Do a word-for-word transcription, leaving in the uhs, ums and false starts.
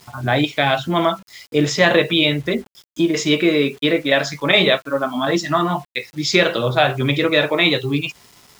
la hija a su mamá, él se arrepiente y decide que quiere quedarse con ella, pero la mamá dice, no, no, es cierto, o sea, yo me quiero quedar con ella, tú viniste.